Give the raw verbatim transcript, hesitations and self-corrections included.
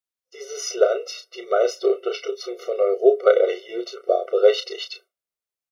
Dieses Land die meiste Unterstützung von Europa erhielt, war berechtigt.